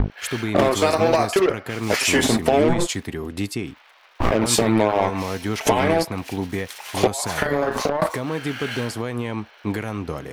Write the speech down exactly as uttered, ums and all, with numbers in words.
чтобы иметь возможность прокормить свою семью из четырех детей. Он тренировал молодежь в местном клубе в Лос-Анджелесе в команде под названием «Грандоли».